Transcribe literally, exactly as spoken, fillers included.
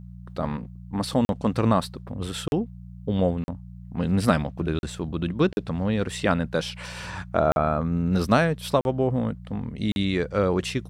там масового контрнаступу ЗСУ, умовно. Ми не знаємо, куди ЗСУ будуть бити, тому і росіяни теж е, не знають, слава Богу, тому, і е, очікують